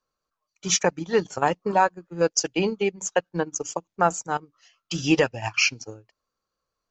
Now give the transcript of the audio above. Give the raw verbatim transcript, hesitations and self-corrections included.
Die stabile Seitenlage gehört zu den lebensrettenden Sofortmaßnahmen, die jeder beherrschen sollte.